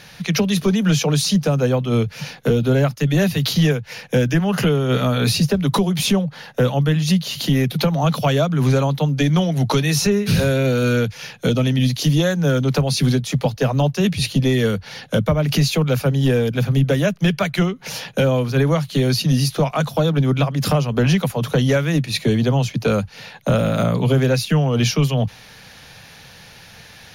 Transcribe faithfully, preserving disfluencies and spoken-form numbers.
qui est toujours disponible sur le site hein, d'ailleurs de, de la R T B F et qui euh, démontre le un système de corruption euh, en Belgique qui est totalement incroyable. Vous allez entendre des noms que vous connaissez euh, dans les minutes qui viennent, notamment si vous êtes supporter nantais, puisqu'il est euh, pas mal question de la famille euh, de la famille Bayat, mais pas que. Euh, vous allez voir qu'il y a aussi des histoires incroyables au niveau de l'arbitrage en Belgique. Enfin, en tout cas, il y avait, puisque évidemment, suite à, à, aux révélations, les choses ont